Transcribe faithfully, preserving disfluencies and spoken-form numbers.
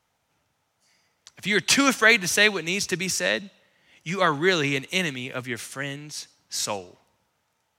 If you are too afraid to say what needs to be said, you are really an enemy of your friend's soul.